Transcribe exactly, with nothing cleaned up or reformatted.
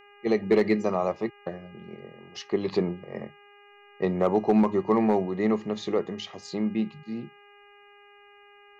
مشكلة كبيرة جدا على فكرة، يعني مشكلة إن إن أبوك وأمك يكونوا موجودين وفي نفس الوقت مش حاسين بيك دي.